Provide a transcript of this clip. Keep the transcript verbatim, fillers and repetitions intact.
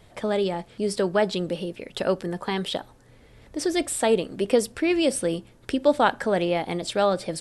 Keleria used a wedging behavior to open the clamshell. This was exciting because previously, people thought Keleria and its relatives